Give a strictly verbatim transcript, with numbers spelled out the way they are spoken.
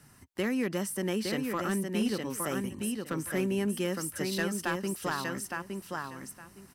They're your destination They're your for destination unbeatable for savings. Unbeatable from premium savings. gifts from to show-stopping flowers. flowers.